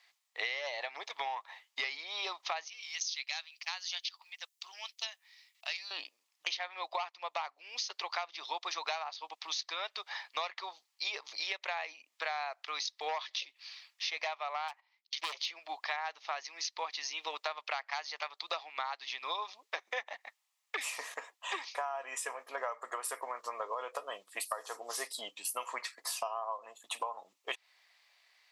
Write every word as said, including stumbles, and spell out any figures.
É, era muito bom. E aí eu fazia isso, chegava em casa, já tinha comida pronta, aí eu deixava no meu quarto uma bagunça, trocava de roupa, jogava as roupas pros cantos. Na hora que eu ia, ia pra, pra, pro esporte, chegava lá, divertia um bocado, fazia um esportezinho, voltava pra casa, já tava tudo arrumado de novo. Cara, isso é muito legal, porque você comentando agora, eu também fiz parte de algumas equipes, não fui de futsal, nem de futebol não. Eu